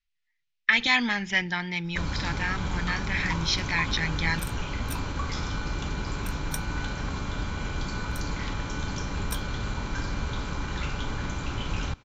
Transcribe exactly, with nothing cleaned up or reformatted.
اگر من زندان نمی افتادم مانند همیشه در جنگل